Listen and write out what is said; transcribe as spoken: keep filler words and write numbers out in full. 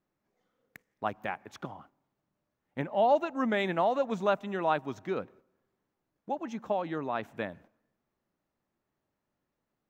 Like that. It's gone. And all that remained and all that was left in your life was good. What would you call your life then?